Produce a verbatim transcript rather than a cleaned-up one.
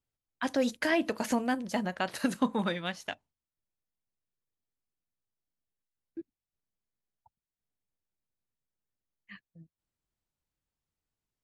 あといっかいとかそんなんじゃなかったと思いました。うん